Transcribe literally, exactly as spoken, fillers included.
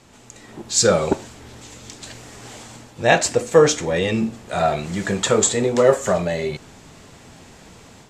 So that's the first way, and um, you can toast anywhere from a